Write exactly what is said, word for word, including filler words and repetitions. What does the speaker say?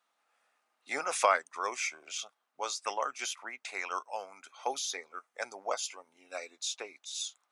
Unified Grocers was the largest retailer-owned wholesaler in the western United States.